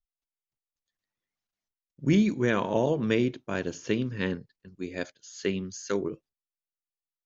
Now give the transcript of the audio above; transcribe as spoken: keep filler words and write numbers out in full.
We were all made by the same hand and we have the same soul.